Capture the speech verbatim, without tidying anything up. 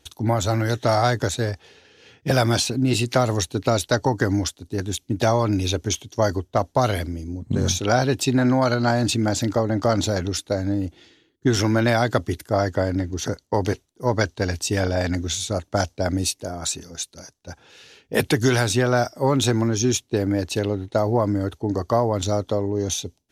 kun mä oon saanut jotain aikaiseen elämässä, niin sit arvostetaan sitä kokemusta tietysti, mitä on, niin sä pystyt vaikuttaa paremmin. Mutta mm. jos sä lähdet sinne nuorena ensimmäisen kauden kansanedustajana, niin kyllä sun menee aika pitkä aika ennen kuin sä opet, opettelet siellä, ennen kuin sä saat päättää mistään asioista. Että, että kyllähän siellä on semmoinen systeemi, että siellä otetaan huomioon, että kuinka kauan sä oot ollut, jos sä